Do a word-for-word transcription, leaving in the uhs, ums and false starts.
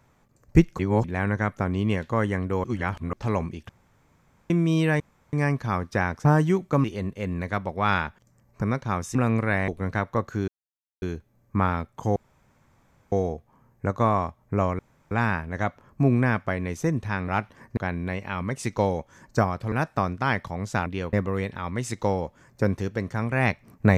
พิษโควิดแล้วนะครับตอนนี้เนี่ยก็ยังโดนอุยะถล่มอีกมีรายงานข่าวจากพายุกำลัง เอ็น เอ็น นะครับบอกว่าสำนักข่าวกำลังแรงนะครับก็คือมาโคโอแล้วก็ลอล่านะครับมุ่งหน้าไปในเส้นทางลัดกันในอ่าวเม็กซิโกจ่อทะลุตอนใต้ของสหรัฐเดียวในบริเวณอ่าวเม็กซิโกจนถือเป็นครั้งแรกใน